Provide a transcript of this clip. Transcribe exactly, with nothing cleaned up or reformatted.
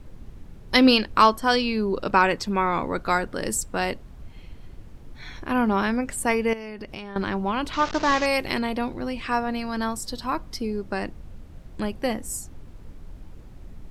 I mean, I'll tell you about it tomorrow regardless, but I don't know, I'm excited and I want to talk about it and I don't really have anyone else to talk to but like this.